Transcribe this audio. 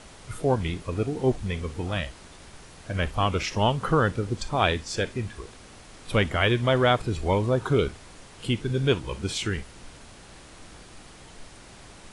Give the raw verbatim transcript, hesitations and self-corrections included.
before me a little opening of the land, and I found a strong current of the tide set into it, so I guided my raft as well as I could, keep in the middle of the stream.